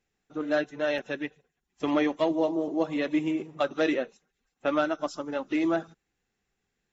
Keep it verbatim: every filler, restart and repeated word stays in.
لا جناية به ثم يقوم وهي به قد برئت فما نقص من القيمة